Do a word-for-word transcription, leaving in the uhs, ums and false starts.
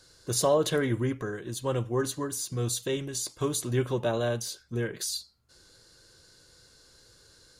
The Solitary Reaper is one of Wordsworth's most famous post-lyrical ballads lyrics.